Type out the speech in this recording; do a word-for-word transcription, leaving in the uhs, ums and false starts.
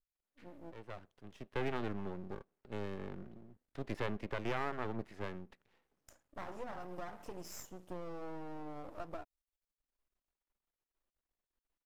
Esatto, un cittadino del mondo. Ehm, tu ti senti italiana? Come ti senti? Ma io avendo anche vissuto, vabbè,